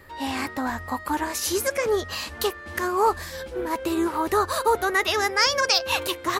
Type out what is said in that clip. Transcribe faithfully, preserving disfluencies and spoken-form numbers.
えー、あとは心静かに結果を待てるほど大人ではないので結果発